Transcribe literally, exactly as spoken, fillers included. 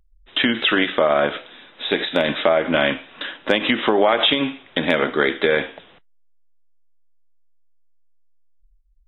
two three five, six nine five nine. Thank you for watching and have a great day.